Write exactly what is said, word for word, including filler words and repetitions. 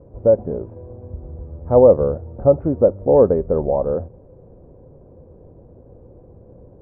effective. However, countries that fluoridate their water